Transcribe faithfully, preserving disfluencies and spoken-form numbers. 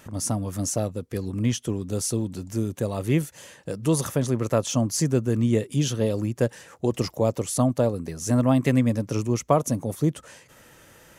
Informação avançada pelo Ministro da Saúde de Tel Aviv. doze reféns libertados são de cidadania israelita, outros quatro são tailandeses. Ainda não há entendimento entre as duas partes em conflito.